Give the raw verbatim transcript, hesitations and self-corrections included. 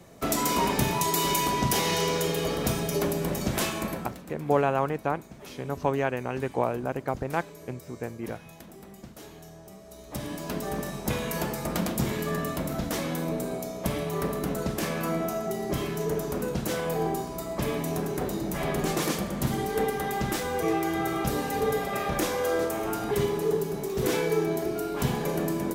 Azken bolada honetan, xenofobiaren aldeko aldarrikapenak entzuten dira.